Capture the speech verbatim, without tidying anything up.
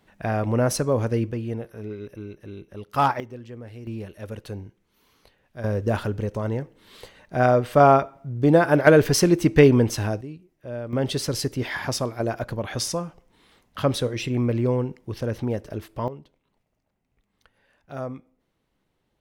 مناسبة، وهذا يبين القاعدة الجماهيرية الإيفرتون داخل بريطانيا. فبناء على الفاسيلتي بايمنتس هذه مانشستر سيتي حصل على أكبر حصة خمسة وعشرين مليون وثلاثمائة ألف باوند.